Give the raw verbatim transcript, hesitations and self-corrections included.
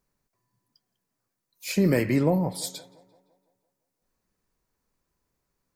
She may be lost.